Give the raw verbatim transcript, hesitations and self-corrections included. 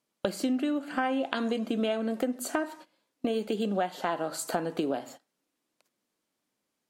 Oes unrhyw rhai am fynd i mewn yn gyntaf, neu ydy hi'n well aros tan y diwedd?